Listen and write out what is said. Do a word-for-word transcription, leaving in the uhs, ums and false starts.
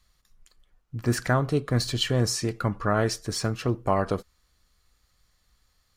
This county constituency comprised the central part of